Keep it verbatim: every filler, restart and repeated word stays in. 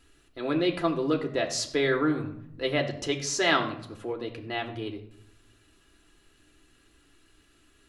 And when they come to look at that spare room, they had to take soundings before they could navigate it.